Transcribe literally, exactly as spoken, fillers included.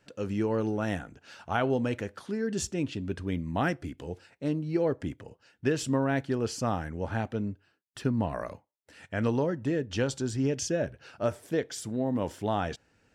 of your land. I will make a clear distinction between my people and your people. This miraculous sign will happen tomorrow." And the Lord did just as he had said. A thick swarm of flies